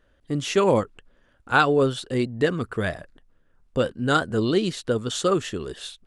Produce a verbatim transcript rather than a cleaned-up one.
In short, I was a Democrat, but not the least of a socialist.